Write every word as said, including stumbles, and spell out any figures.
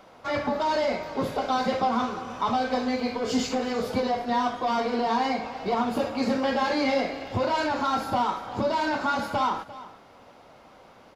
पुकारे उस तकाजे पर हम अमल करने की कोशिश करें, उसके लिए अपने आप को आगे ले आए। ये हम सब की जिम्मेदारी है। खुदा न खास्ता खुदा न खास्ता